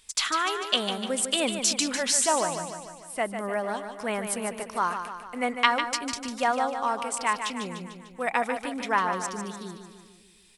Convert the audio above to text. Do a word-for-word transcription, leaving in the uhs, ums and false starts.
Time Anne was in to do her sewing, said Marilla, glancing at the clock, and then out into the yellow August afternoon, where everything drowsed in the heat.